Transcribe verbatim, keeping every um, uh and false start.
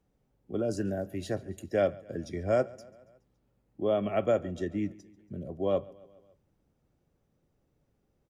ولا زلنا في شرح كتاب الجهاد، ومع باب جديد من أبواب